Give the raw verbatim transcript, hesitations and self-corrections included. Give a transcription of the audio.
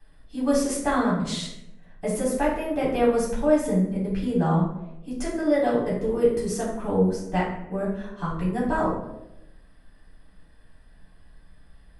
He was astonished, and suspecting that there was poison in the pilaw, he took a little and threw it to some crows that were hopping about.